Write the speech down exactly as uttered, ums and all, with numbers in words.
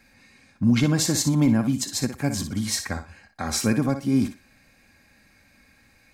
Můžeme se s nimi navíc setkat zblízka a sledovat jejich